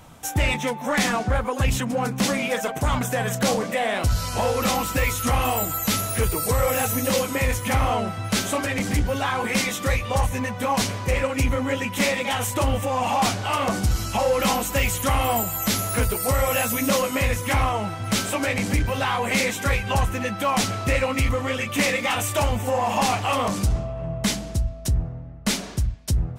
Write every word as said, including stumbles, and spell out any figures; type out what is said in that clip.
Stand your ground. Revelation one three is a promise that it's going down. Hold on, stay strong, cause the world as we know it, man, is gone. So many people out here straight lost in the dark. They don't even really care, they got a stone for a heart. Uh, hold on, stay strong, cause the world as we know it, man, is gone. So many people out here straight lost in the dark. They don't even really care, they got a stone for a heart. Uh